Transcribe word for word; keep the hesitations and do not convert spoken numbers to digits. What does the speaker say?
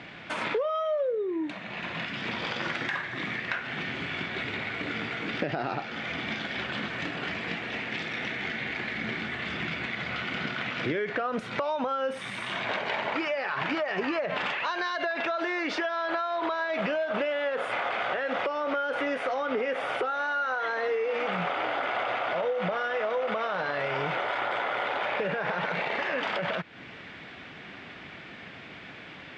Woo! Here comes Thomas. Yeah, yeah, yeah. Another collision. Oh my goodness. And Thomas is on his side. Oh my, oh my.